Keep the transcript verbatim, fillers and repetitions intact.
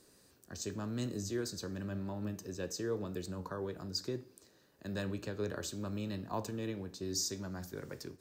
Our sigma min is zero since our minimum moment is at zero when there's no car weight on the skid. And then we calculate our sigma mean and alternating, which is sigma max divided by two.